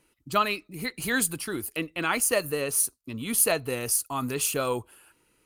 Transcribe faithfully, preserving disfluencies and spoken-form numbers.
Johnny, here, here's the truth. And, and I said this, and you said this on this show